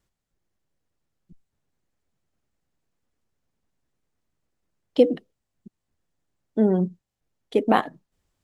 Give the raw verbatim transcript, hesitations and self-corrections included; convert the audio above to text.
Kết ừ, kết bạn.